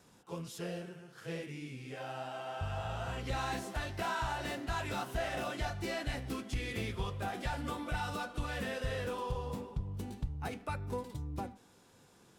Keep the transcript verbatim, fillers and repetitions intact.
Conserjería. Ya está el calendario a cero, ya tienes tu chirigota, ya has nombrado a tu heredero. Ay, Paco, Paco.